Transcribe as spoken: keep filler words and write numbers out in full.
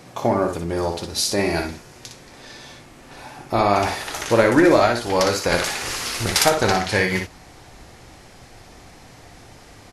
corner of the mill to the stand. Uh, what I realized was that the cut that I'm taking